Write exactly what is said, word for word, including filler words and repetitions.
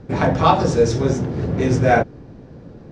The hypothesis was is that